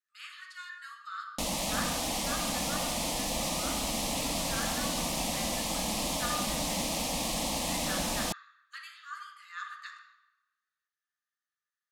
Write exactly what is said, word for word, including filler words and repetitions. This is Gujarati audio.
બે હજાર નવમાં અને હારી ગયા હતા.